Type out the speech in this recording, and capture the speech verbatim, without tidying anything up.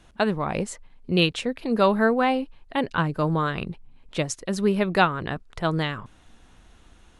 Otherwise, nature can go her way and I go mine, just as we have gone up till now.